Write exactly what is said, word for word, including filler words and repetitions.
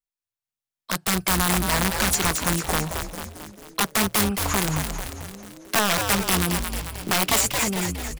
어떤 때는 나뭇가지로 보이고 어떤 땐 구름, 또 어떤 때는 날개짓하는